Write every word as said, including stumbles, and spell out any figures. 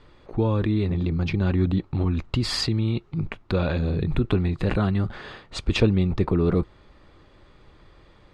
cuori e nell'immaginario di moltissimi in, tutta, eh, in tutto il Mediterraneo, specialmente coloro